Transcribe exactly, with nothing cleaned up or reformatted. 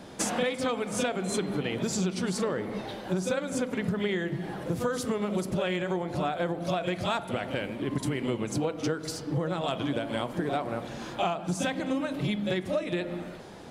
Beethoven's Seventh Symphony. This is a true story. The Seventh Symphony premiered. The first movement was played. Everyone clapped. Everyone cla they clapped back then in between movements. What jerks? We're not allowed to do that now. Figure that one out. Uh, the second movement, he, they played it.